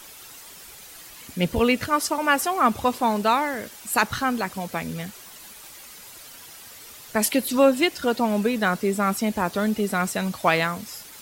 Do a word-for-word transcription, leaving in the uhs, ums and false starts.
Mais pour les transformations en profondeur, ça prend de l'accompagnement. Parce que tu vas vite retomber dans tes anciens patterns, tes anciennes croyances.